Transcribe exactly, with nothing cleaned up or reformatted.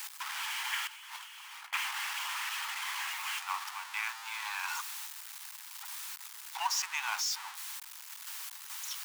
Notre dernière considération